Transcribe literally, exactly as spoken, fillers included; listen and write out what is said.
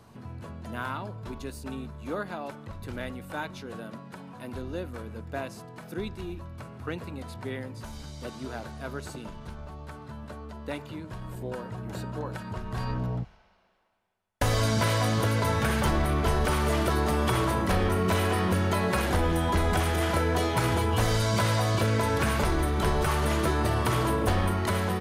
Now, we just need your help to manufacture them and deliver the best three D printing experience that you have ever seen. Thank you for your support.